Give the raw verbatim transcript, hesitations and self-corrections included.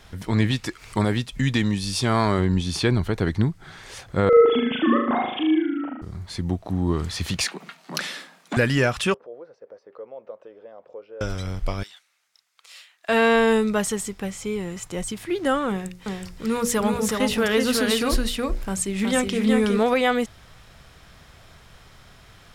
On, est vite, on a vite eu des musiciens et euh, musiciennes en fait avec nous. Euh, c'est beaucoup, euh, c'est fixe quoi. Ouais. Lali et Arthur, pour vous, ça s'est passé comment d'intégrer un projet euh, pareil ? Euh, bah ça s'est passé, euh, c'était assez fluide. Hein. Ouais. Nous on s'est Nous, rencontrés, on s'est rencontrés sur les réseaux, sur les réseaux sociaux. sociaux. Enfin, c'est Julien enfin, c'est qui est venu Julien m'envoyer un message.